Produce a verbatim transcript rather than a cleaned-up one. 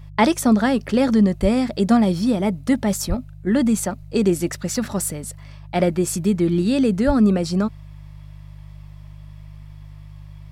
Alexandra est clerc de notaire et dans la vie, elle a deux passions, le dessin et les expressions françaises. Elle a décidé de lier les deux en imaginant